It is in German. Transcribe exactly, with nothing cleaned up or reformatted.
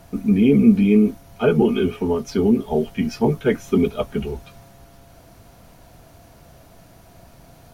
Neben den Album-Informationen auch die Songtexte mit abgedruckt.